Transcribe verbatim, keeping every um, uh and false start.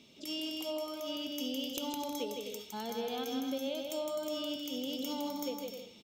जी कोई तीजों पे, अरे अम्बे कोई तीजों पे।